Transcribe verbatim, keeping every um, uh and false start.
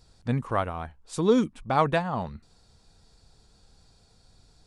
Then cried I, Salute! Bow down!